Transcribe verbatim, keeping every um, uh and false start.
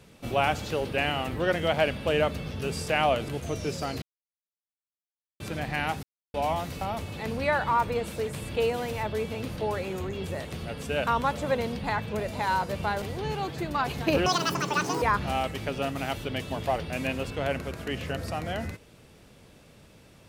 Blast chill down. We're gonna go ahead and plate up the salads. We'll put this on and a half on top. And we are obviously scaling everything for a reason. That's it. How much of an impact would it have if I was a little too much? Yeah. Uh, because I'm gonna have to make more product. And then let's go ahead and put three shrimps on there.